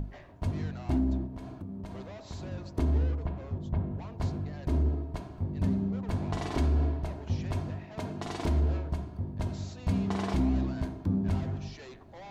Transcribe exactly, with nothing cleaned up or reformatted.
Fear not, for thus says the Lord of hosts, once again, in a little while, I will shake the heavens and the earth and the sea and the dry land, and I will shake all